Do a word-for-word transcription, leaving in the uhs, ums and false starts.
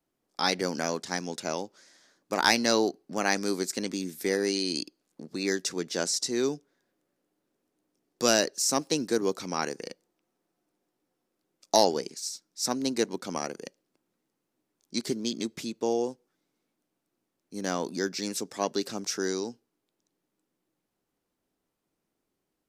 I don't know. Time will tell. But I know when I move, it's going to be very weird to adjust to. But something good will come out of it. Always. Something good will come out of it. You can meet new people. You know, your dreams will probably come true.